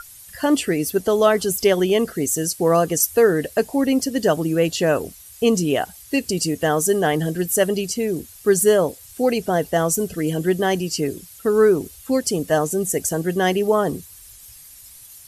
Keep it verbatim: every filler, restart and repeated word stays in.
Countries with the largest daily increases for August third, according to the W H O. India, fifty-two thousand nine hundred seventy-two. Brazil, forty-five thousand three hundred ninety-two. Peru, fourteen thousand six hundred ninety-one.